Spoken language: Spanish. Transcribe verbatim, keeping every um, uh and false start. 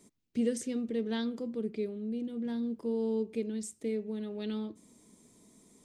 Pido siempre blanco porque un vino blanco que no esté bueno, bueno,